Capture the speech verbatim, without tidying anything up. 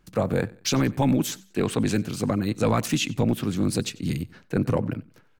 sprawę, przynajmniej pomóc tej osobie zainteresowanej załatwić i pomóc rozwiązać jej ten problem.